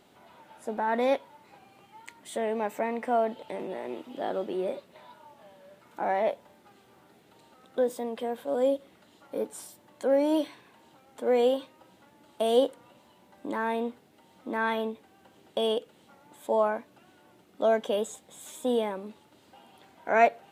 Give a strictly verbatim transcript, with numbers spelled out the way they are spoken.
That's about it. Show you my friend code, and then that'll be it. Alright, listen carefully. It's three, three, eight, nine, nine, eight, four, lowercase c m. Alright.